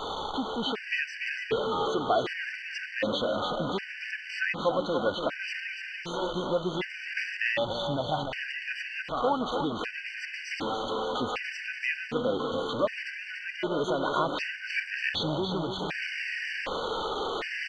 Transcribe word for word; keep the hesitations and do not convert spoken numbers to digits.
Zum Beispiel Menschen, die Roboter die naja, ohne Schwingen. Die Welt ist eine Art Menschen,